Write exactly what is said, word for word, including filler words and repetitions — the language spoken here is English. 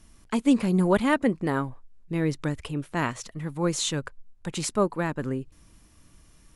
I think I know what happened now. Mary's breath came fast and her voice shook, but she spoke rapidly.